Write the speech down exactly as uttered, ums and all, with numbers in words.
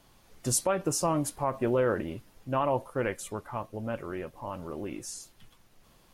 Despite the song's popularity, not all critics were complimentary upon release.